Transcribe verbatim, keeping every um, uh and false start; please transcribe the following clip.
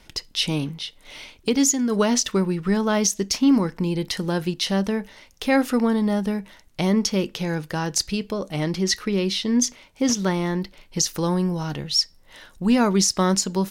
change. It is in the West where we realize the teamwork needed to love each other, care for one another, and take care of God's people and His creations, His land, His flowing waters. We are responsible